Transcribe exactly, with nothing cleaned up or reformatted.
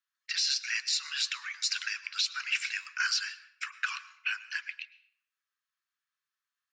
This has led some historians to label the Spanish flu as a forgotten pandemic.